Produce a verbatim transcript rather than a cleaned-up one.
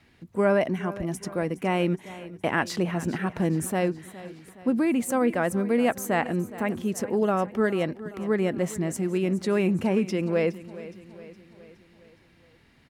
grow it and helping us to grow the game, it actually hasn't happened. So we're really sorry, guys, and we're really upset. And thank you to all our brilliant, brilliant listeners who we enjoy engaging with.